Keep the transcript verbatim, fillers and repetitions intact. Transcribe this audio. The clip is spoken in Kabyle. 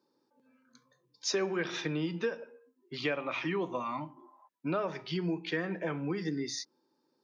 Ttawiɣ-ten-id gar leḥyuḍ-a neɣ deg yimukan am wid n issin.